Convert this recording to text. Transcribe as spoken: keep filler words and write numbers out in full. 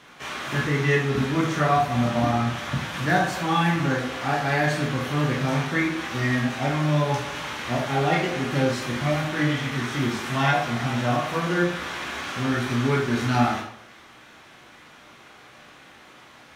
that they did with a wood trough on the bottom. That's fine, but I, I actually prefer the concrete, and I don't know, I, I like it because the concrete, as you can see, is flat and comes out further, whereas the wood does not.